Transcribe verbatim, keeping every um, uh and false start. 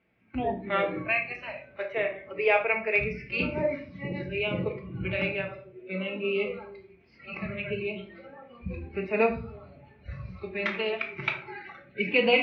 अच्छा है, अभी यहाँ पर हम करेंगे स्की। भैया हमको बिठाएंगे, यहाँ पर पहनाएंगे ये स्की करने के लिए। तो चलो इसको पहनते हैं। इसके दही